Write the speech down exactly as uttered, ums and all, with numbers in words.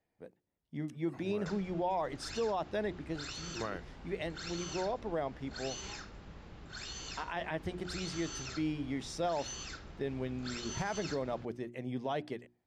But you, you're being who you are. It's still authentic because it's easy. Right. You, and when you grow up around people, I, I think it's easier to be yourself than when you haven't grown up with it and you like it.